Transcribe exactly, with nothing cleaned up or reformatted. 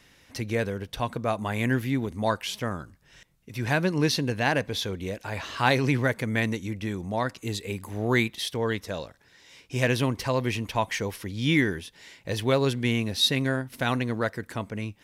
together to talk about my interview with Mark Stern. If you haven't listened to that episode yet, I highly recommend that you do. Mark is a great storyteller. He had his own television talk show for years, as well as being a singer, founding a record company,